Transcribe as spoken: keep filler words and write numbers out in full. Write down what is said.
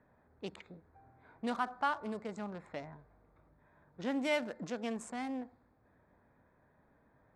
écrit. Ne rate pas une occasion de le faire. Geneviève Jurgensen